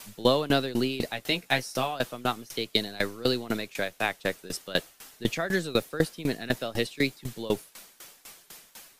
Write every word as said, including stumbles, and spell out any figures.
blow another lead. I think I saw, if I'm not mistaken, and I really want to make sure I fact check this, but the Chargers are the first team in N F L history to blow